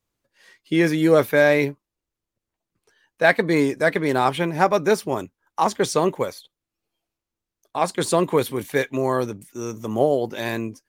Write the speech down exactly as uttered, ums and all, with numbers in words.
He is a U F A. That could be that could be an option. How about this one? Oscar Sundqvist. Oscar Sundqvist would fit more of the, the, the mold, and